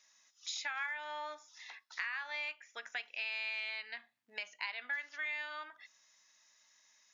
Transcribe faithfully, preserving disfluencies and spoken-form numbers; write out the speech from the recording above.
Charles, Alex, looks like in Miss Edinburgh's room.